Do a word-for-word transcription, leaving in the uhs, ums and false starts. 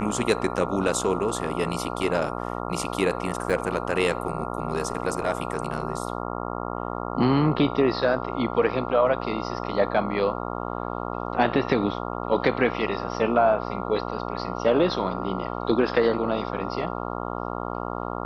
incluso ya te tabula solo, o sea, ya ni siquiera ni siquiera tienes que darte la tarea como, como de hacer las gráficas ni nada de esto. Mm, qué interesante. Y por ejemplo, ahora que dices que ya cambió, ¿antes te gustó o qué prefieres, hacer las encuestas presenciales o en línea? ¿Tú crees que hay alguna diferencia?